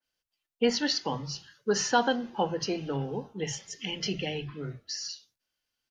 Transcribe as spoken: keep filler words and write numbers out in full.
His response was Southern Poverty Law lists anti-gay groups.